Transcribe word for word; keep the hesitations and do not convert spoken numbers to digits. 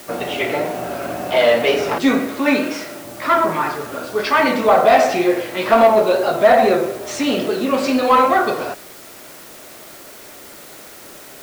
The chicken and basically... Dude, please, compromise with us. We're trying to do our best here and come up with a, a bevy of scenes, but you don't seem to want to work with us.